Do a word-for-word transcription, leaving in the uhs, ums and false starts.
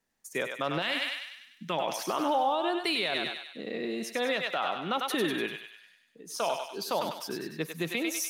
ser man, nej, Dalsland har en del, ska ni veta, natur, sak, sånt. Det, det finns